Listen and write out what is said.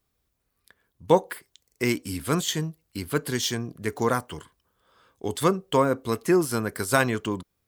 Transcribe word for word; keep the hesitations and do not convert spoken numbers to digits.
Бог е и външен, и вътрешен декоратор. Отвън той е платил за наказанието от